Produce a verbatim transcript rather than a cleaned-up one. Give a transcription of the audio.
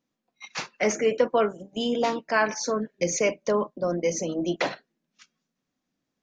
Escrito por Dylan Carlson, excepto donde se indica.